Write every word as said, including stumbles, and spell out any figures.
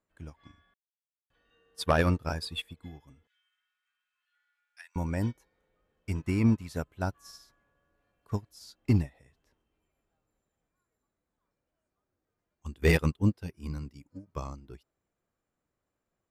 Glocken. zweiunddreißig Figuren. Ein Moment, in dem dieser Platz kurz innehält. Und während unter ihnen die U-Bahn durch